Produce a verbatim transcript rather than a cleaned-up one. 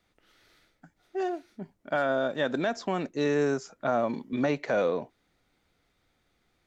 Uh, yeah, the next one is um, Mako.